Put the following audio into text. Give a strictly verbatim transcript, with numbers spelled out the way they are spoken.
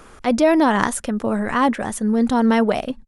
I dare not ask him for her address and went on my way.